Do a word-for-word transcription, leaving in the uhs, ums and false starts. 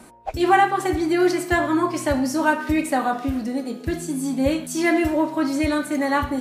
Et voilà pour cette vidéo, j'espère vraiment que ça vous aura plu et que ça aura pu vous donner des petites idées. Si jamais vous reproduisez l'un de ces nail art,